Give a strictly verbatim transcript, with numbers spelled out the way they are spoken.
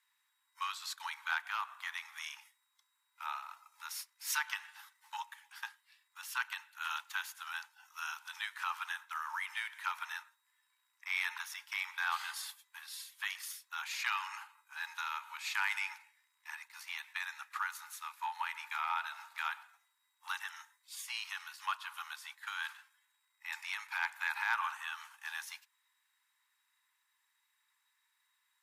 Moses going back up, getting the uh, the second book, the second uh, testament, the, the new covenant, the renewed covenant. And as he came down, his his face uh, shone and uh, was shining, because he had been in the presence of Almighty God, and God let him see him, as much of him as he could, and the impact that had on him. And as he